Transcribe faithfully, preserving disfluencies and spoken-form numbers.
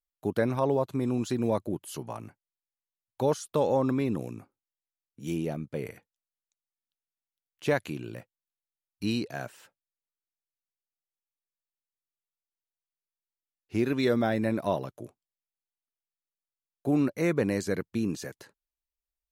kuten haluat minun sinua kutsuvan. Kosto on minun, J M P. Jackille, I F. Hirviömäinen alku. Kun Ebenezer Pinset,